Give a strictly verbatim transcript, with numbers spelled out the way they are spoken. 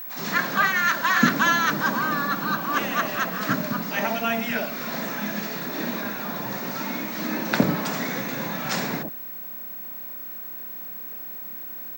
I have an idea.